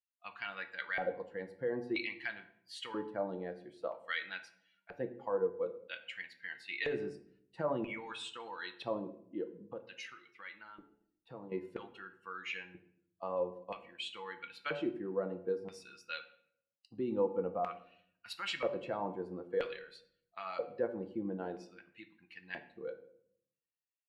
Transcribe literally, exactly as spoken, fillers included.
of kind of like that radical transparency and kind of storytelling as yourself, right? And that's, I think, part of what that transparency is, is telling your story, telling, you know, but the truth, right? Not telling a filtered version of, of your story, but especially if you're running businesses, that being open about, especially about the challenges and the failures, uh, definitely humanize so that people can connect to it.